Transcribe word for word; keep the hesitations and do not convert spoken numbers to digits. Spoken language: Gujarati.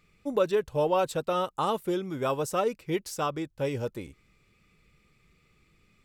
બજેટ હોવા છતાં આ ફિલ્મ વ્યાવસાયિક હિટ સાબિત થઈ હતી.